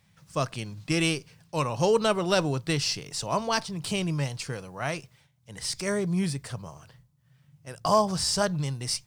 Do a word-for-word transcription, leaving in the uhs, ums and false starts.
fucking did it on a whole nother level with this shit. So I'm watching the Candyman trailer, right? And the scary music come on. And all of a sudden in this